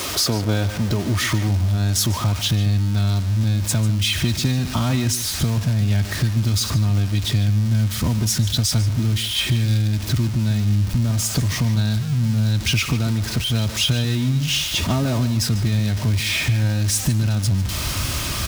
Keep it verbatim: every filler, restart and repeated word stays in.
popsowe do uszu słuchaczy na całym świecie, a jest to, jak doskonale wiecie, w obecnych czasach dość trudne i nastroszone przeszkodami, które trzeba przejść, ale oni sobie jakoś z tym radzą.